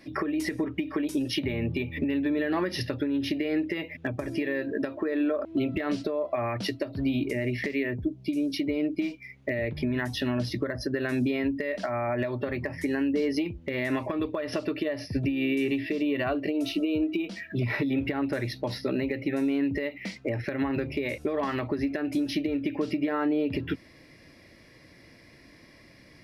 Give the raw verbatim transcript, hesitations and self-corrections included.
piccoli seppur piccoli incidenti. Nel duemilanove c'è stato un incidente, a partire da quello l'impianto ha accettato di eh, riferire tutti gli incidenti eh, che minacciano la sicurezza dell'ambiente alle autorità finlandesi, eh, ma quando poi è stato chiesto di riferire altri incidenti l'impianto ha risposto negativamente, eh, affermando che loro hanno così tanti incidenti quotidiani che tutti